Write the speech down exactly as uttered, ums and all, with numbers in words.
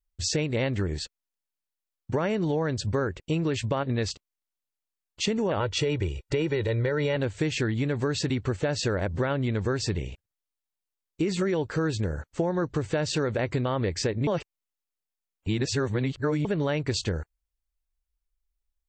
Saint Andrews. Brian Lawrence Burt, English botanist. Chinua Achebe, David and Mariana Fisher, University professor at Brown University. Israel Kirzner, former professor of economics at New York. Evan Lancaster.